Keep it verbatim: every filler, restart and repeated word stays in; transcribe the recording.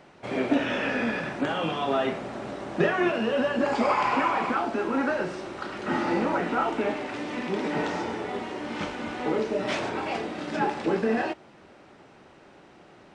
Now I'm all like, there it is. That, that's what I knew I felt it. Look at this. I knew I felt it. Look at this. Where's the head? Okay, Where's the head?